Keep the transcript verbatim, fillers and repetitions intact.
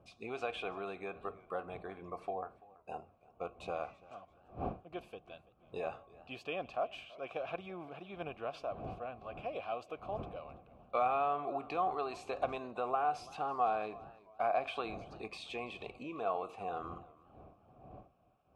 He was actually a really good bread maker even before then. But uh, oh, a good fit then. Yeah. Do you stay in touch? Like, how do you how do you even address that with a friend? Like, hey, how's the cult going? Um, we don't really stay. I mean, the last time I I actually exchanged an email with him.